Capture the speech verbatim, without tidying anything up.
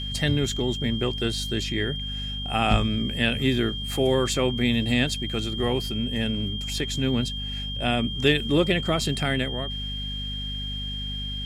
ten new schools being built this this year, um, and either four or so being enhanced because of the growth, and, and six new ones. Um, they're looking across the entire network.